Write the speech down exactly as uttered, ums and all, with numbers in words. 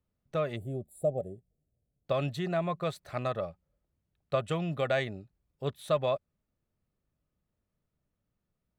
ତ ଏହି ଉତ୍ସବରେ ତଞ୍ଜି ନାମକ ସ୍ଥାନର ତଜୌଂଗଡାଇନ୍ ଉତ୍ସବ